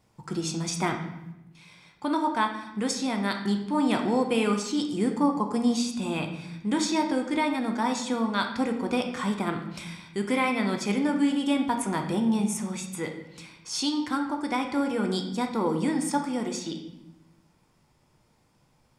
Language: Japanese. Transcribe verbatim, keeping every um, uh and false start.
お送りしました。このほか、ロシアが日本や欧米を非友好国に指定、ロシアとウクライナの外相がトルコで会談、ウクライナのチェルノブイリ原発が電源喪失、新韓国大統領に野党ユン・ソクヨル氏、